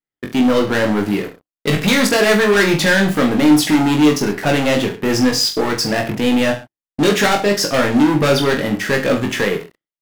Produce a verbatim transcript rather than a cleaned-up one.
fifty milligram review. It appears that everywhere you turn, from the mainstream media to the cutting edge of business, sports, and academia, nootropics are a new buzzword and trick of the trade.